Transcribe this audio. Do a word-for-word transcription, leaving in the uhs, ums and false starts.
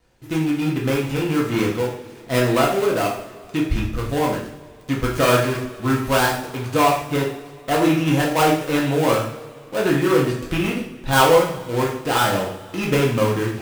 Then you need to maintain your vehicle and level it up to peak performance. Superchargers, roof rack, exhaust kit, L E D headlights, and more. Whether you're into speed, power, or style, eBay Motors